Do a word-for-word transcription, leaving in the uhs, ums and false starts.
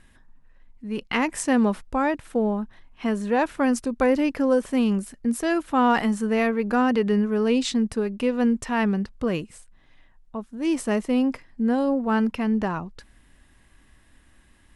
The axiom of Part four has reference to particular things insofar as they are regarded in relation to a given time and place. Of this, I think, no one can doubt.